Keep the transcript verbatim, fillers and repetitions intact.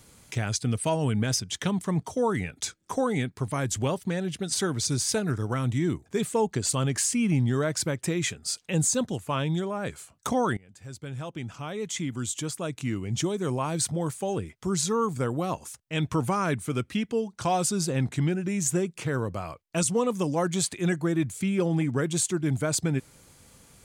Cast and the following message come from Corient. Corient provides wealth management services centered around you. They focus on exceeding your expectations and simplifying your life. Corient has been helping high achievers just like you enjoy their lives more fully, preserve their wealth, and provide for the people, causes, and communities they care about. As one of the largest integrated fee-only registered investment